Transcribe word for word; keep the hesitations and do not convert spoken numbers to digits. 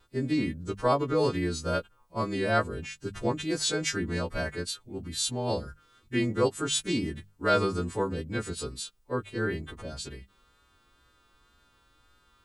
Indeed, the probability is that, on the average, the twentieth century mail packets will be smaller, being built for speed rather than for magnificence or carrying capacity.